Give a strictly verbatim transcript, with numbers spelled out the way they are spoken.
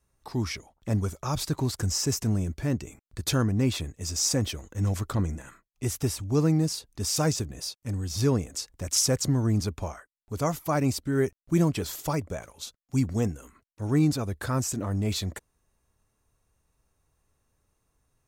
crucial. And with obstacles consistently impending, determination is essential in overcoming them. It's this willingness, decisiveness, and resilience that sets Marines apart. With our fighting spirit, we don't just fight battles, we win them. Marines are the constant our nation